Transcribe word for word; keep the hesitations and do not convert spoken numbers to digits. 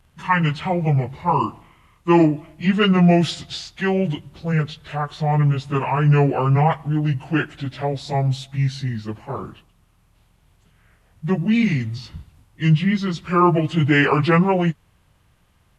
kind of tell them apart. Though even the most skilled plant taxonomists that I know are not really quick to tell some species apart. The weeds in Jesus' parable today are generally